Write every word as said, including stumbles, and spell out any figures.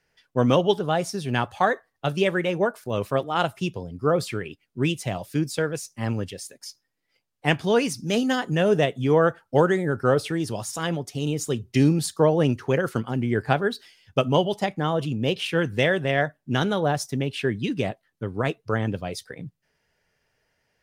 where mobile devices are now part of the everyday workflow for a lot of people in grocery, retail, food service, and logistics. And employees may not know that you're ordering your groceries while simultaneously doom scrolling Twitter from under your covers, but mobile technology makes sure they're there nonetheless to make sure you get the right brand of ice cream.